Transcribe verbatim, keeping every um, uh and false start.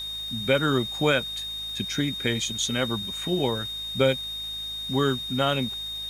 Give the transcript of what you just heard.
better equipped to treat patients than ever before, but we're not